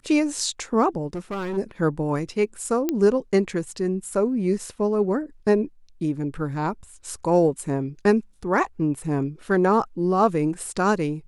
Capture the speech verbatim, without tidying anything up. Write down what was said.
She is troubled to find that her boy takes so little interest in so useful a work, and even perhaps scolds him and threatens him for not loving study.